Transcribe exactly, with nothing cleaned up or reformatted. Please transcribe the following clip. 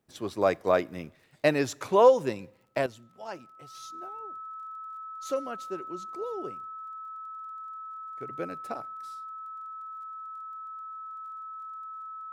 This was like lightning. And his clothing as white as snow. So much that it was glowing. Could have been a tux.